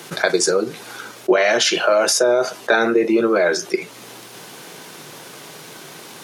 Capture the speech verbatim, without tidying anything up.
episode where she herself attended university.